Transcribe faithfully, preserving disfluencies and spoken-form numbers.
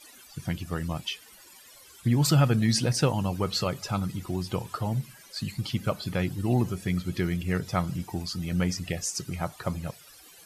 So thank you very much. We also have a newsletter on our website, talent equals dot com, so you can keep up to date with all of the things we're doing here at Talent Equals and the amazing guests that we have coming up.